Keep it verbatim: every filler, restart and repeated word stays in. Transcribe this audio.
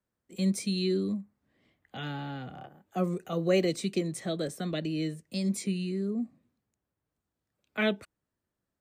into you, uh, a, a way that you can tell that somebody is into you, are